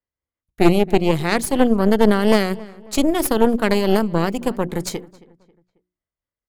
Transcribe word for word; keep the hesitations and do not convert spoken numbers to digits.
பெரிய பெரிய hair salon வந்ததுனால சின்ன சலூன் கடையெல்லாம் பாதிக்கப்பட்டுருச்சு.